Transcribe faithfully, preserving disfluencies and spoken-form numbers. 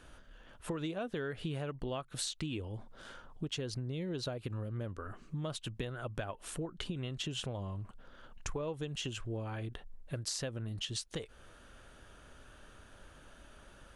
For the other, he had a block of steel, which, as near as I can remember, must have been about fourteen inches long, twelve inches wide, and seven inches thick.